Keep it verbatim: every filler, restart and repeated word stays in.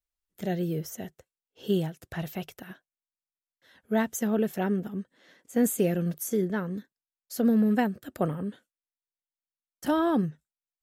glittrar i ljuset, helt perfekta. Rapsy håller fram dem, sen ser hon åt sidan, som om hon väntar på någon. Tom!